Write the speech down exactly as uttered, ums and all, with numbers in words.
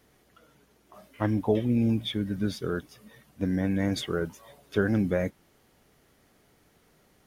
“I'm going into the desert,” the man answered, turning back.